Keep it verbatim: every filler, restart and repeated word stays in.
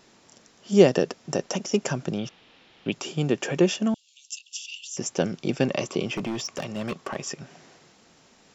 he added that taxi companies retain the traditional metered fare system even as they introduce dynamic pricing